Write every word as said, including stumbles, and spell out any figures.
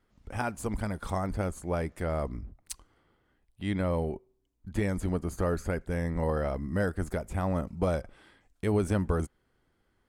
had some kind of contest like, um, you know, Dancing with the Stars type thing or uh, America's Got Talent, but it was in Brazil.